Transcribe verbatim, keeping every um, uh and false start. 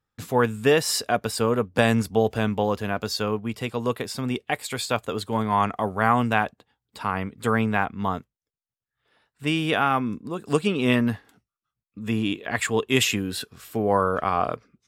For this episode, a Ben's Bullpen Bulletin episode, we take a look at some of the extra stuff that was going on around that time during that month. The um, look, looking in the actual issues for uh,